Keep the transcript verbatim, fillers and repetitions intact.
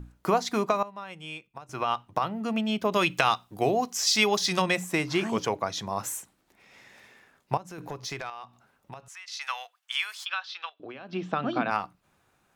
詳しく伺う前に、まずは番組に届いた豪津市推しのメッセージご紹介します、はい、まずこちら、松江市の伊予東の親父さんから、はい、